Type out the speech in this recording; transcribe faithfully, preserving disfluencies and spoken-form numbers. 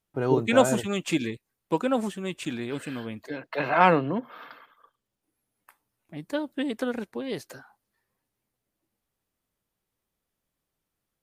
Pregunta, ¿Por qué no funcionó en Chile? ¿Por qué no funcionó en Chile ocho noventa? Qué, qué raro, ¿no? Ahí está, ahí está la respuesta.